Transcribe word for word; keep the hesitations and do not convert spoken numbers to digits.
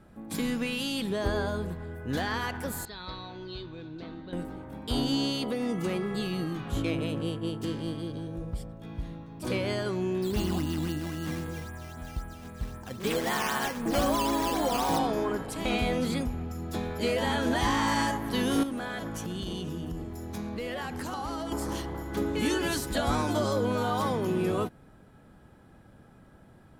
To be loved like a song you remember even when you changed. Tell me, did I go on a tangent? Did I lie through my teeth? Did I cause you to stumble on your